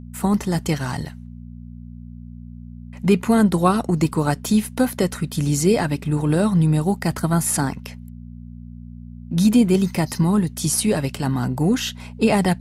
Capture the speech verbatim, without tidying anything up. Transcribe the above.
Fente latérale. Des points droits ou décoratifs peuvent être utilisés avec l'ourleur numéro quatre-vingt-cinq. Guidez délicatement le tissu avec la main gauche et adaptez